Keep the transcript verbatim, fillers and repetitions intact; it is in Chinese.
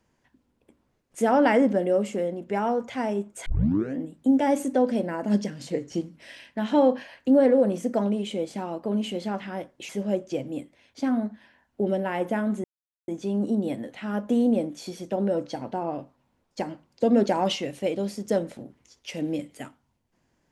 只要来日本留学，你不要太惨，你应该是都可以拿到奖学金。然后，因为如果你是公立学校，公立学校它是会减免，像我们来这样子已经一年了，他第一年其实都没有缴到奖，都没有缴到学费，都是政府全免这样。